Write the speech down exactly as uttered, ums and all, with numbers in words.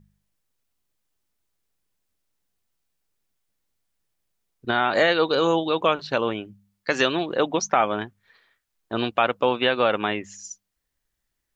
Ah, é, eu, eu, eu gosto de Halloween. Quer dizer, eu não, eu gostava, né? Eu não paro pra ouvir agora, mas